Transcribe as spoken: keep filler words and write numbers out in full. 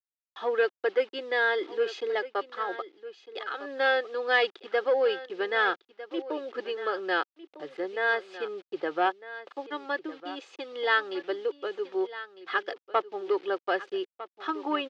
ꯍꯧꯔꯛꯄꯗꯒꯤꯅ ꯂꯣꯏꯁꯤꯜꯂꯛꯄ ꯐꯥꯎꯕ ꯌꯥꯝꯅ ꯅꯨꯡꯉꯥꯏꯈꯤꯗꯕ ꯑꯣꯏꯈꯤꯕꯅ ꯃꯤꯄꯨꯝ ꯈꯨꯗꯤꯡꯃꯛꯅ ꯐꯖꯅ ꯁꯤꯟꯈꯤꯗꯕ ꯊꯧꯔꯝ ꯑꯗꯨꯒꯤ ꯁꯤꯟ ꯂꯥꯡꯂꯤꯕ ꯂꯨꯞ ꯑꯗꯨꯕꯨ ꯊꯥꯒꯠꯄ ꯐꯣꯡꯗꯣꯛꯂꯛꯄ ꯑꯁꯤ ꯍꯪꯒꯣꯏ